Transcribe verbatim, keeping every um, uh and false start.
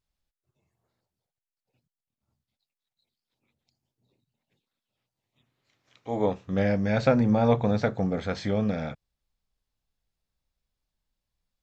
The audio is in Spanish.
Hugo, me, me has animado con esta conversación a